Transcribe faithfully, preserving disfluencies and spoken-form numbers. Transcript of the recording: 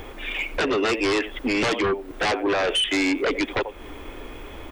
Ez az egész nagyobb tágulási együtthatósági